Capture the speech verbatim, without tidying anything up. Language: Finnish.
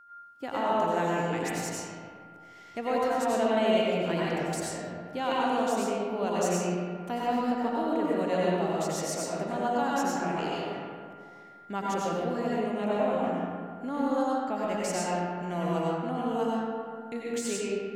ja auta lähimmäistäsi. Ja voit suoda meillekin ajatuksen ja alosi, huolesi tai vaikkapa uuden vuoden lupauksesi soittamalla Kansanradioon. Maksuton puhelinnumero on nolla kahdeksan nolla nolla yksi